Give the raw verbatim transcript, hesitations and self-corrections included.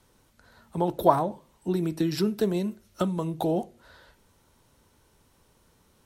amb el qual limita juntament amb Mancor,